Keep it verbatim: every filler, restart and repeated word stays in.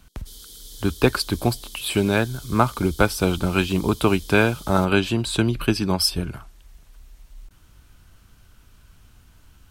Le texte constitutionnel marque le passage d'un régime autoritaire à un régime semi-présidentiel.